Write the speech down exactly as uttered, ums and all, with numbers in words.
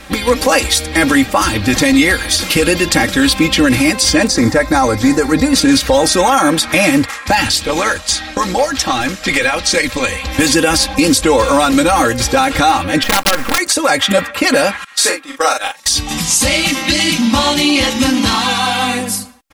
be replaced every five to ten years. Kidde detectors feature enhanced sensing technology that reduces false alarms and fast alerts for more time to get out safely. Visit us in-store or on Menards dot com and shop our great selection of Kidde safety products. Save big money at Menards.